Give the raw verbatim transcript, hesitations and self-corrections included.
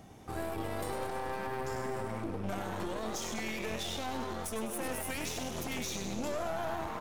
那过去的伤总在随时提醒我